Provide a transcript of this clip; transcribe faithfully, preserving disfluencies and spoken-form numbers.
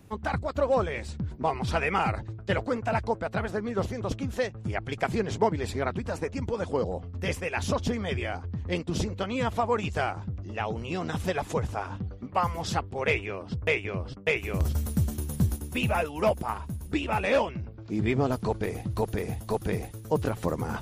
Montar cuatro goles. Vamos a Demar. Te lo cuenta la COPE a través del mil doscientos quince y aplicaciones móviles y gratuitas de tiempo de juego. Desde las ocho y media, en tu sintonía favorita. La unión hace la fuerza. Vamos a por ellos, ellos, ellos. ¡Viva Europa! ¡Viva León! Y viva la COPE, COPE, COPE. Otra forma